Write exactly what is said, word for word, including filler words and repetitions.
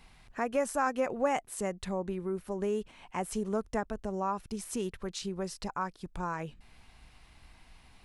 "I guess I'll get wet," said Toby ruefully, as he looked up at the lofty seat which he was to occupy.